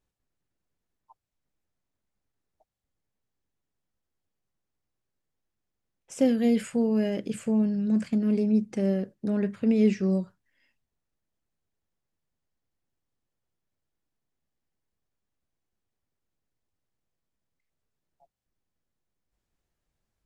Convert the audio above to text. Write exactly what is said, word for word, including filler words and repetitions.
C'est vrai, il faut, euh, il faut montrer nos limites euh, dans le premier jour.